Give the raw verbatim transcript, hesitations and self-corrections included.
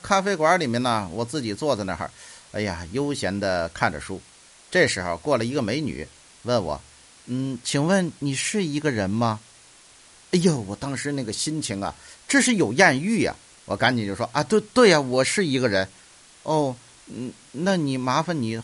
咖啡馆里面呢，我自己坐在那儿，哎呀，悠闲的看着书。这时候过了一个美女，问我：“嗯，请问你是一个人吗？”哎呦，我当时那个心情啊，这是有艳遇呀！我赶紧就说：“啊，对对呀，我是一个人。”哦，嗯，那你麻烦你